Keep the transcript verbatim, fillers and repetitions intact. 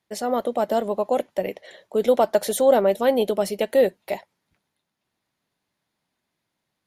sama tubade arvuga korterid, kuid lubatakse suuremaid vannitubasid ja kööke.